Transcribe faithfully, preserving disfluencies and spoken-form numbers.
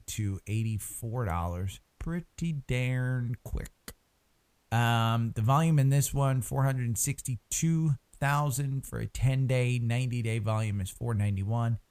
to eighty-four dollars pretty darn quick. Um, the volume in this one, four hundred sixty-two thousand for a ten day, ninety day volume is four ninety-one.